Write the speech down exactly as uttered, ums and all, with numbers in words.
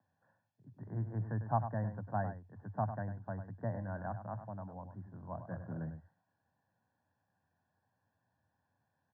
it, it's a tough game to play. It's a tough game to play, so get in early. That's, that's my number one piece of advice. Definitely.